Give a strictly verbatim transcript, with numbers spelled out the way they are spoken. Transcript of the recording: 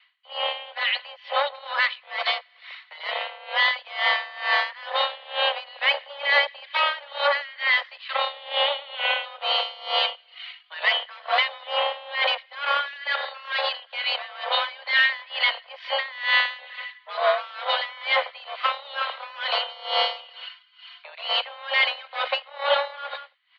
بعد اسمه أحمد فلما جاءهم بالبينات قالوا هذا سحر مبين ومن أظلم ممن افترى على الله الكذب وهو يدعى إلى الإسلام والله لا يهدي القوم الظالمين يريدون ليطفئوا نور